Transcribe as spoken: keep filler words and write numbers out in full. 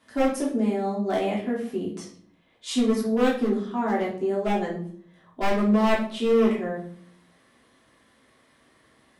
Coats of mail lay at her feet. She was working hard at the eleventh, while the mob jeered her.